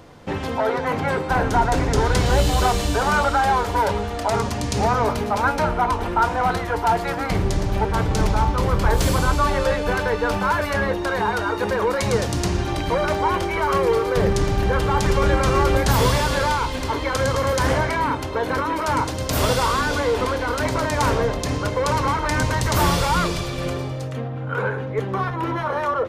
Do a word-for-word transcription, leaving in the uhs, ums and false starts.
और ये देखिए इतना दादागिरी हो रही है, पूरा विवरण बताया उनको। और और समंदर सामने वाली जो पार्टी थी वो पहल के बताता हूँ, ये मेरी शर्ट है। जब सार ये इस तरह हरकतें हो रही है तो फोन किया हूँ उन्होंने। जब साहब बोले मैं रोल बेटा हो गया मेरा, अब क्या मेरे को रोल आएगा क्या, मैं कराऊंगा। और कहा हाँ मैं तो मैं करना ही पड़ेगा, मैं मैं थोड़ा बहुत मेहनत दे चुका हूँ। इतना मीनर है और